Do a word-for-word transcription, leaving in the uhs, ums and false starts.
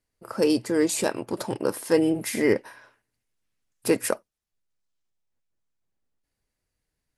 可以就是选不同的分支这种。